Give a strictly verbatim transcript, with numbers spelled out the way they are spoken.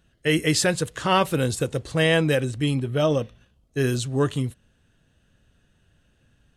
a, a sense of confidence that the plan that is being developed is working.